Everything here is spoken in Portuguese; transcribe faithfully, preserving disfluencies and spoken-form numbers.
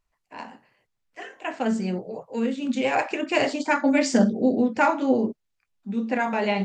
Ah, dá para fazer. Ho- Hoje em dia é aquilo que a gente está conversando. O, o tal do, do trabalhar em